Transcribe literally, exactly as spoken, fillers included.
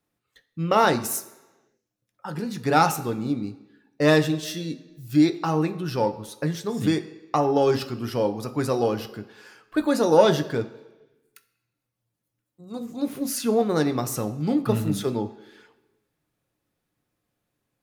Mas a grande graça do anime é a gente ver além dos jogos. A gente não Sim. vê a lógica dos jogos, a coisa lógica. Porque coisa lógica não, não funciona na animação. Nunca uhum. funcionou.